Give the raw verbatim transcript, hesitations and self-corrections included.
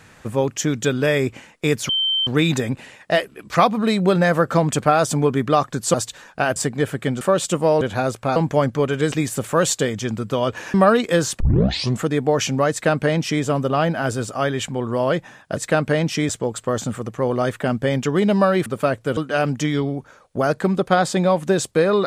vote to delay its reading uh, probably will never come to pass and will be blocked at such uh, significant. First of all, it has passed at some point, but it is at least the first stage in the Dáil. Murray is for the abortion rights campaign. She's on the line, as is Eilish Mulroy. As campaign, she's spokesperson for the pro-life campaign. Darina Murray, for the fact that um, do you welcome the passing of this bill?